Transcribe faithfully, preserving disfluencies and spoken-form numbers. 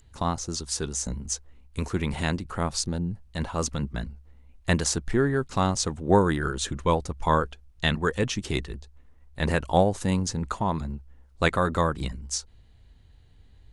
classes of citizens, including handicraftsmen and husbandmen, and a superior class of warriors who dwelt apart and were educated, and had all things in common, like our guardians.